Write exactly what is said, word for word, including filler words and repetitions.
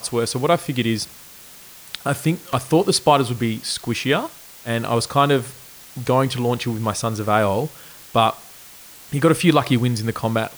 were. So what I figured is, I think I thought the spiders would be squishier, and I was kind of going to launch it with my Sons of Aeol, but he got a few lucky wins in the combat